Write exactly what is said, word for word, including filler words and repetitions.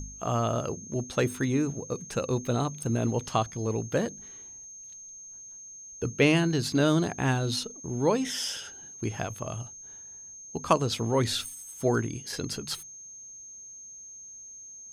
uh, we'll play for you to open up, and then we'll talk a little bit. The band is known as Royce. We have, uh, we'll call this Royce forty since it's